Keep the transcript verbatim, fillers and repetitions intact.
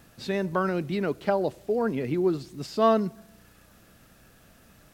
San Bernardino, California. He was the son